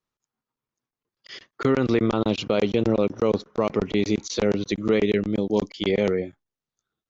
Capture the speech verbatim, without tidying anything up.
Currently managed by General Growth Properties, it serves the greater Milwaukee area.